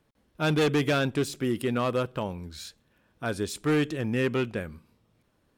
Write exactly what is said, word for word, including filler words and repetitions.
and they began to speak in other tongues, as the Spirit enabled them.